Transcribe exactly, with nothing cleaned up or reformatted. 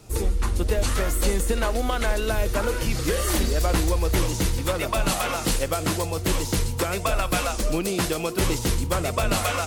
So tell person, send a woman I like, I don't keep guessing. Eba mi wamo to the shiki bala bala. Eba mi wamo to the shiki bala bala. Money in the moto the shiki bala bala.